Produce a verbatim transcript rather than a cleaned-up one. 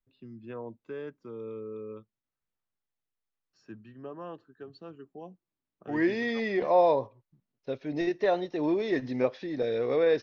qui me vient en tête, euh, c'est Big Mama, un truc comme ça, je crois. Avec Eddie Oui, Murphy. oh, ça fait une éternité. Oui, oui, Eddie Murphy, là, ouais, ouais,